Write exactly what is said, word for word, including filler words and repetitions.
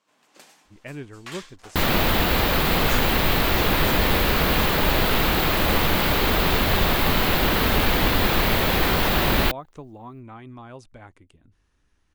The editor looked at the walked the long nine miles back again.